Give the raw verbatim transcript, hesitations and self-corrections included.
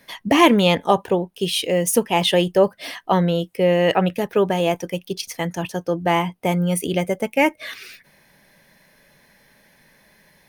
Bármilyen apró kis, ö, szokásaitok, amik, ö, amikkel próbáljátok egy kicsit fenntarthatóbbá tenni az életeteket.